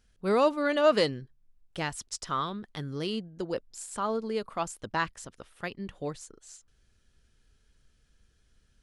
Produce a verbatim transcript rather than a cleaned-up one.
"We're over an oven," gasped Tom, and laid the whip solidly across the backs of the frightened horses.